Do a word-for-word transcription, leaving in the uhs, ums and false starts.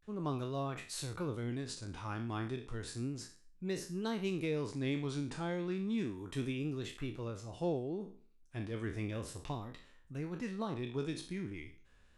When among a large circle of earnest and high-minded persons, Miss Nightingale's name was entirely new to the English people as a whole, and everything else apart, they were delighted with its beauty.